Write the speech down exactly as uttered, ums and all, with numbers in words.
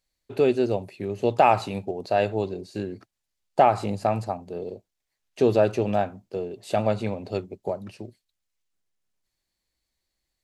对这种比如说大型火灾或者是大型商场的救灾救难的相关新闻特别关注。